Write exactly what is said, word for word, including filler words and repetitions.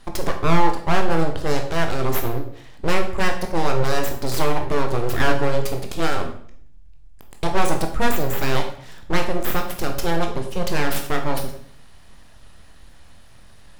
To the old armoring plant at Edison, no practical and massive dissolved buildings are going to decay. It was a depressing sight, making such titanic and futile struggles